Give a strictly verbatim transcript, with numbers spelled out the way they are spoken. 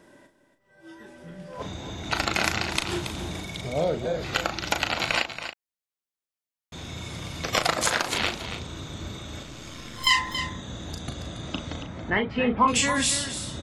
Oh, yeah. nineteen punctures.